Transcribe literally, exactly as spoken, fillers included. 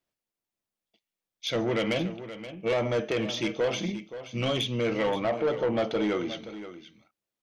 Segurament, la metempsicosi no és més raonable que el materialisme.